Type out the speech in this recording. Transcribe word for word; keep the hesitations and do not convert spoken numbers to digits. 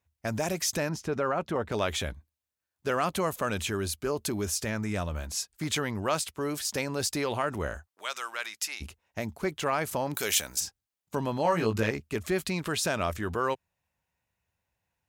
And that extends to their outdoor collection. Their outdoor furniture is built to withstand the elements, featuring rust-proof stainless steel hardware, weather-ready teak, and quick-dry foam cushions. For Memorial Day, get fifteen percent off your Burrow